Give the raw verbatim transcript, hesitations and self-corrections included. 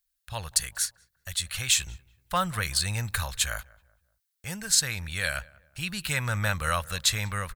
politics, education, fundraising, and culture. In the same year, he became a member of the Chamber of